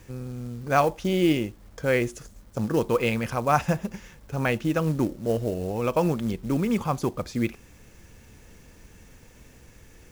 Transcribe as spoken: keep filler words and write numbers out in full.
อืมแล้วพี่เคยสสำรวจตัวเองไหมครับว่าทำไมพี่ต้องดุโมโหแล้วก็หงุดหงิดดูไม่มีความสุขกับชีวิต